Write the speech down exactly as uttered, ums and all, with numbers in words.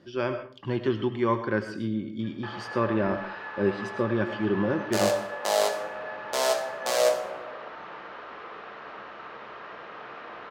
że no i też długi okres i, i, i historia, historia firmy.